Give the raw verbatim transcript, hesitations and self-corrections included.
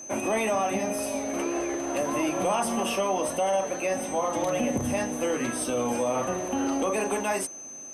Great audience, and the gospel show will start up again tomorrow morning at ten thirty, so uh, go get a good night's